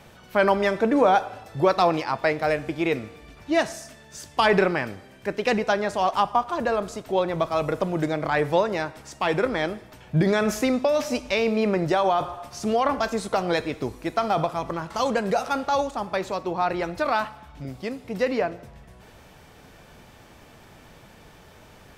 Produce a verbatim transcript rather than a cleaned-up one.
Venom yang kedua, gue tahu nih apa yang kalian pikirin. Yes, Spider-Man. Ketika ditanya soal apakah dalam sequelnya bakal bertemu dengan rivalnya, Spider-Man, dengan simple si Amy menjawab, semua orang pasti suka ngeliat itu. Kita nggak bakal pernah tahu dan nggak akan tahu sampai suatu hari yang cerah, mungkin kejadian.